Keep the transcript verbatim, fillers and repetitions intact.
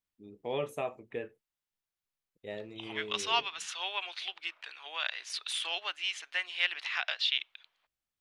الحوار صعب بجد هو بيبقى يعني. صعب بس هو مطلوب جدا، هو الص- الصعوبة دي صدقني هي اللي بتحقق شيء.